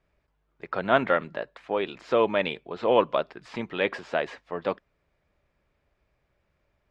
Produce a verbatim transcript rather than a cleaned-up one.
The conundrum that foiled so many was all but a simple exercise for Doctor